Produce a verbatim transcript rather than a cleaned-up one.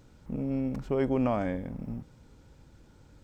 ช่วยกูหน่อย